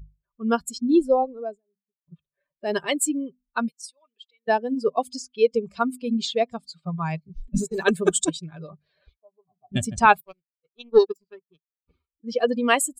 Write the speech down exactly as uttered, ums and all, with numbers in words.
und macht sich nie Sorgen über seine Zukunft. Seine einzigen Ambitionen bestehen darin, so oft es geht, den Kampf gegen die Schwerkraft zu vermeiden. Das ist in Anführungsstrichen, also ein Zitat von Ingo. Sich also die meiste